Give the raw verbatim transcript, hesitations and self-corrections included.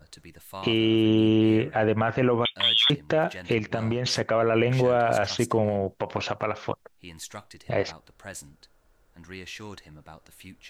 Y además de lo evangelista, él también sacaba la lengua así como para posar para la foto.